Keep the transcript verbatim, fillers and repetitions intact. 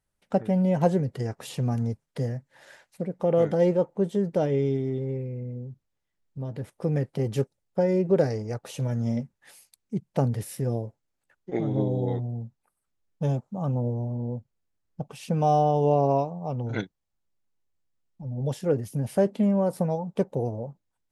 きっかけに初めて屋久島に行って、それからうん。大学時代まで含めてじゅっかいぐらい屋久島に行ったんですよ。おあー、のー、え、あのー、屋久島は、あの、はい。あの面白いですね。最近はその結構